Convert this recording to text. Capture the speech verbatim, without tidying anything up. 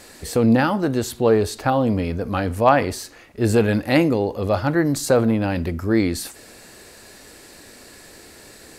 So now the display is telling me that my vise is at an angle of one hundred seventy-nine degrees.